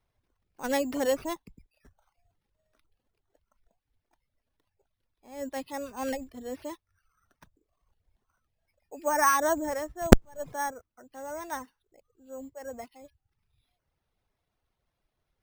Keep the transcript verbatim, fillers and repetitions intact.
অনেক ধরেছে, দেখেন অনেক ধরেছে, উপরে আরো ধরেছে, উপরে তো আর ওঠা যাবে না, জুম করে দেখাই।